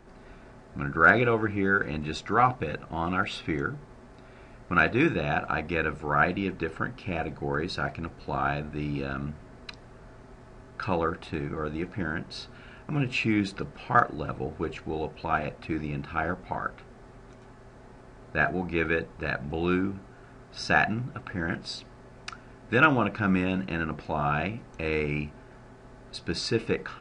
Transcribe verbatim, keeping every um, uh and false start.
I'm going to drag it over here and just drop it on our sphere. When I do that, I get a variety of different categories I can apply the um, color to, or the appearance. I'm going to choose the part level, which will apply it to the entire part. That will give it that blue satin appearance. Then I want to come in and apply a specific